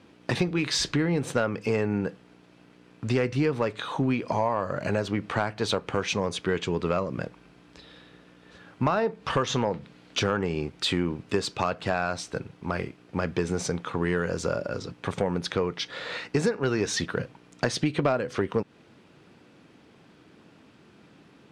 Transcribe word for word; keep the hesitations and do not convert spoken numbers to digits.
I think we experience them in the idea of like who we are and as we practice our personal and spiritual development. My personal journey to this podcast and my my business and career as a as a performance coach isn't really a secret. I speak about it frequently.